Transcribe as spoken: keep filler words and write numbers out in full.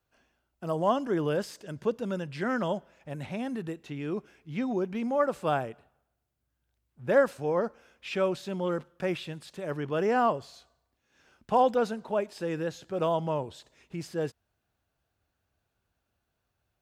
and a laundry list and put them in a journal and handed it to you, you would be mortified. Therefore, show similar patience to everybody else. Paul doesn't quite say this, but almost. He says,